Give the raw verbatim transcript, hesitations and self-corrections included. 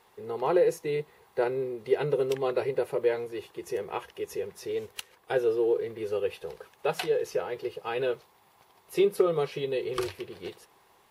normale S D, dann die anderen Nummern dahinter verbergen sich G C M acht, G C M zehn, also so in diese Richtung. Das hier ist ja eigentlich eine zehn Zoll Maschine, ähnlich wie die G C.